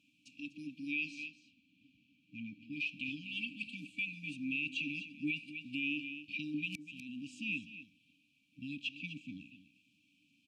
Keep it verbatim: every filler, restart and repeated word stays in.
top of brass, and you push down on it with your fingers, matching it with the carbon side of the seal. Watch carefully.